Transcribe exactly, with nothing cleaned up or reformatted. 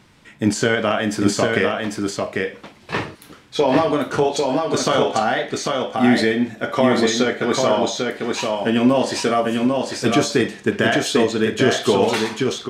Insert that into the Insert socket. that into the socket. So I'm now going to cut so I'm now the soil pipe, the soil pipe using a cordless circular saw. circular saw. And you'll notice that I've and you'll notice that adjusted the depth so that it just goes. So that it just goes.